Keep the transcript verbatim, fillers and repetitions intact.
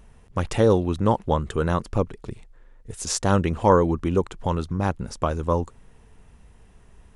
My tale was not one to announce publicly. Its astounding horror would be looked upon as madness by the vulgar.